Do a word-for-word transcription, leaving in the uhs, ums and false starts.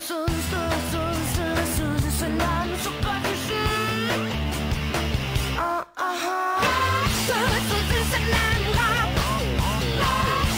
孙子孙子孙子孙男说话就是啊啊哈，孙子孙男哈。